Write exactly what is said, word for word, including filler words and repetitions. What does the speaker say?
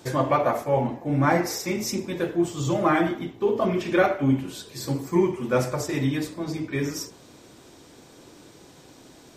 uma plataforma com mais de cento e cinquenta cursos online e totalmente gratuitos, que são frutos das parcerias com as empresas